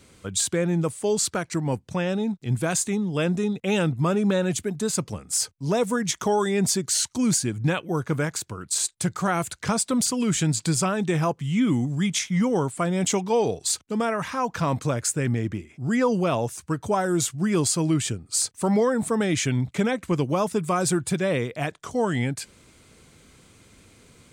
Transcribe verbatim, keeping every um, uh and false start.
spanning the full spectrum of planning, investing, lending, and money management disciplines. Leverage Corient's exclusive network of experts to craft custom solutions designed to help you reach your financial goals, no matter how complex they may be. Real wealth requires real solutions. For more information, connect with a wealth advisor today at Corient.